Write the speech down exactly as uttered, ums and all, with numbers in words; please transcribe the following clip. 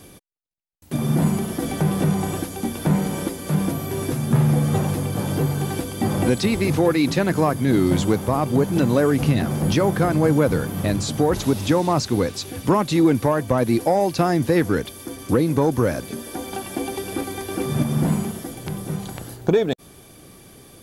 The T V forty ten o'clock news with Bob Whitten and Larry Kemp, Joe Conway weather, and sports with Joe Moskowitz. Brought to you in part by the all-time favorite, Rainbow Bread. Good evening.